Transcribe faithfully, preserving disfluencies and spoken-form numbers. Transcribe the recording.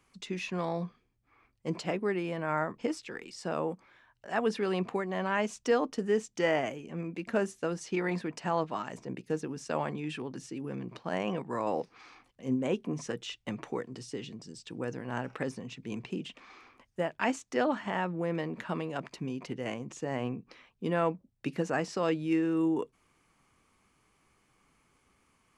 institutional integrity in our history. So that was really important. And I still, to this day, I mean, because those hearings were televised and because it was so unusual to see women playing a role in making such important decisions as to whether or not a president should be impeached, that I still have women coming up to me today and saying, you know, because I saw you